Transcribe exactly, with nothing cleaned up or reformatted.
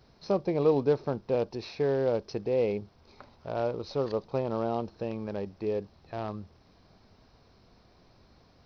something a little different uh, to share uh, today. Uh, it was sort of a playing around thing that I did. Um,